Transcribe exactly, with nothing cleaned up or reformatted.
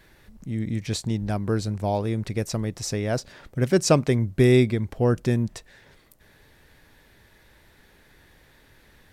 You you just need numbers and volume to get somebody to say yes. But if it's something big, important,